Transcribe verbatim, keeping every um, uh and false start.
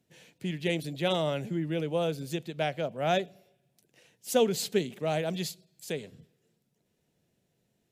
Peter, James, and John who he really was and zipped it back up, right? So to speak, right? I'm just saying.